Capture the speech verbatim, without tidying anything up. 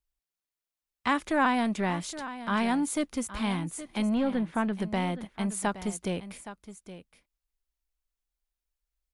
After I undressed, After I, undressed I unzipped his I pants unzipped and his kneeled pants in front of the bed and sucked his dick.